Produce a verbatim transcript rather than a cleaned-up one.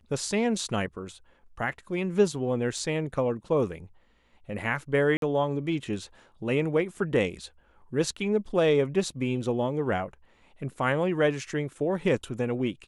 the sand snipers, practically invisible in their sand-colored clothing, and half buried along the beaches, lay in wait for days, risking the play of disc beams along the route, and finally registering four hits within a week.